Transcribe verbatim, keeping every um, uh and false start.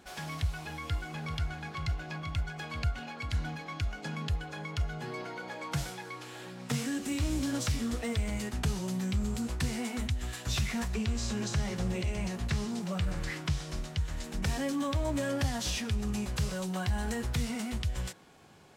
ビルディングのシルエットを塗って支配するサイドネットワーク、誰もがラッシュにとらわれて